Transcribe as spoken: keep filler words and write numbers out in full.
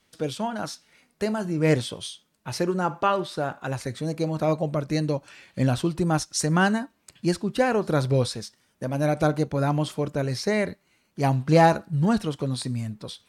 personas, temas diversos. Hacer una pausa a las secciones que hemos estado compartiendo en las últimas semanas y escuchar otras voces, de manera tal que podamos fortalecer y ampliar nuestros conocimientos.